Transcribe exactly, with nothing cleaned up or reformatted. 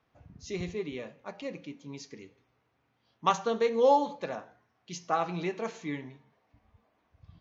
se referia àquele que tinha escrito. Mas também outra que estava em letra firme.